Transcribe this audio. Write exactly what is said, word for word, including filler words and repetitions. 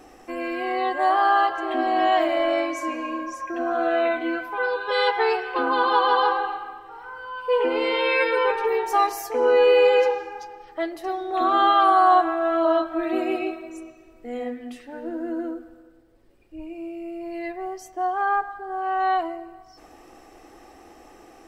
Hear the daisies guard you from every harm. Here your dreams are sweet, and tomorrow brings them true. Here is the place